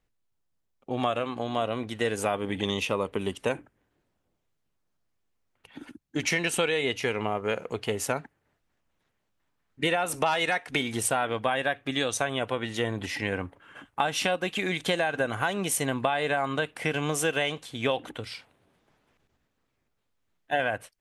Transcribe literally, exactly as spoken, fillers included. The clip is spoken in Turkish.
Umarım umarım gideriz abi bir gün inşallah birlikte. Üçüncü soruya geçiyorum abi. Okey sen. Biraz bayrak bilgisi abi. Bayrak biliyorsan yapabileceğini düşünüyorum. Aşağıdaki ülkelerden hangisinin bayrağında kırmızı renk yoktur? Evet.